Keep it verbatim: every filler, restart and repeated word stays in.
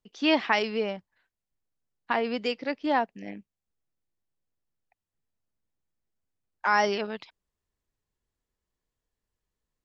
देखिए highway. Highway देख रखी है आपने? आर्यभट्ट।